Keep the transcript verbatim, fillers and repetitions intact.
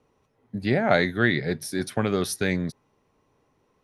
Yeah, I agree. It's it's one of those things